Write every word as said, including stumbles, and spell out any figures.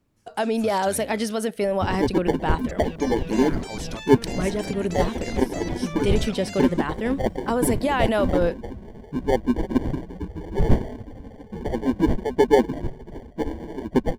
I mean, yeah, I was like, I just wasn't feeling well. I had to go to the bathroom. Why'd you have to go to the bathroom? Didn't you just go to the bathroom? I was like, yeah, I know, but...